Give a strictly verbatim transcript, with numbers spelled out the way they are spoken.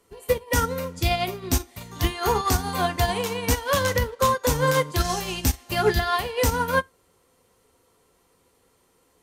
Xin nâng chén rượu ở đây, đừng có từ chối kêu lại